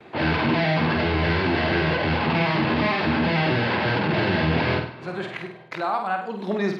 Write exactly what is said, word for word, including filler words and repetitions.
Das ist natürlich klar, man hat untenrum dieses